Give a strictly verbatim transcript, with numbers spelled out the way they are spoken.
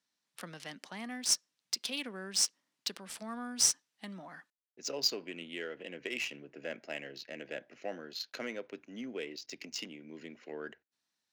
from event planners to caterers to performers and more. It's also been a year of innovation with event planners and event performers coming up with new ways to continue moving forward.